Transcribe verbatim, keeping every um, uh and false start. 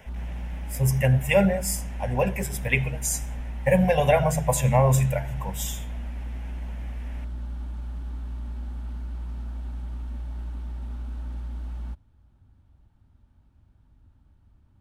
Sus canciones, al igual que sus películas, eran melodramas apasionados y trágicos.